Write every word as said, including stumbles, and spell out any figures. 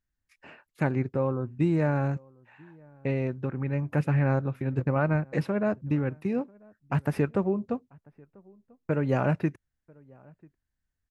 salir todos los días, eh, dormir en casa ajena los fines de semana. Eso era divertido hasta cierto punto, pero ya ahora estoy